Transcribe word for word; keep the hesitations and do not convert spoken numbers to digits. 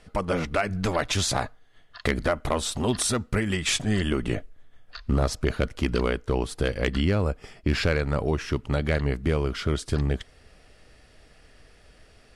подождать два часа, когда проснутся приличные люди». Наспех откидывая толстое одеяло и шаря на ощупь ногами в белых шерстяных